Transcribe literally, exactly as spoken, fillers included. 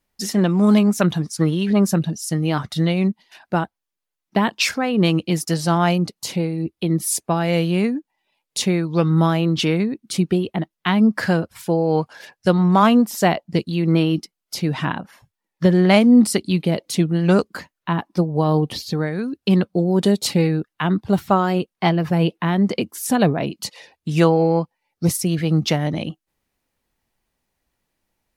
it's in the morning, sometimes it's in the evening, sometimes it's in the afternoon. But that training is designed to inspire you, to remind you, to be an anchor for the mindset that you need to have, the lens that you get to look at the world through in order to amplify, elevate, and accelerate your receiving journey.